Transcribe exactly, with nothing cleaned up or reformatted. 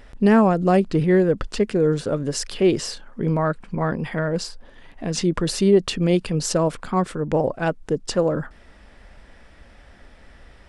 "Now I'd like to hear the particulars of this case," remarked Martin Harris, as he proceeded to make himself comfortable at the tiller.